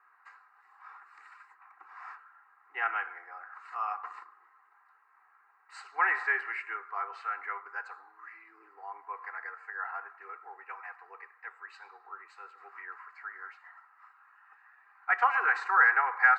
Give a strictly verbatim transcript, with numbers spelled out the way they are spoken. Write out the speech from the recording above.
Yeah, I'm not even gonna go there. Uh, one of these days we should do a Bible study on Job, but that's a really long book, and I got to figure out how to do it where we don't have to look at every single word he says, and we'll be here for three years. I told you that story. I know a pastor